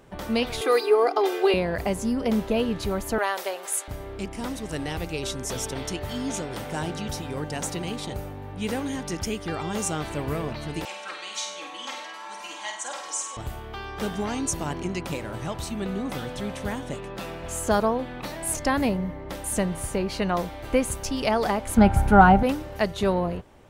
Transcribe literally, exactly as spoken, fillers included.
Make sure you're aware as you engage your surroundings. It comes with a navigation system to easily guide you to your destination. You don't have to take your eyes off the road for the information you need with the heads-up display. The blind spot indicator helps you maneuver through traffic. Subtle, stunning, sensational. This T L X makes driving a joy.